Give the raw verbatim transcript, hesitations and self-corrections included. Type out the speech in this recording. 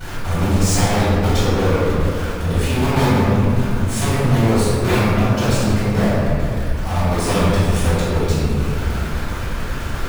and we decided to work. And if you remember, secondly was not just looking back, I was on to the fertility.